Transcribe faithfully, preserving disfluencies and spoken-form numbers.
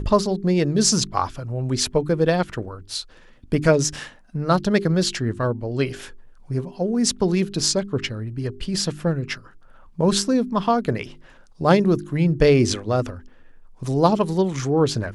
puzzled me and Missus Boffin when we spoke of it afterwards, because, not to make a mystery of our belief, we have always believed a secretary to be a piece of furniture, mostly of mahogany, lined with green baize or leather, with a lot of little drawers in it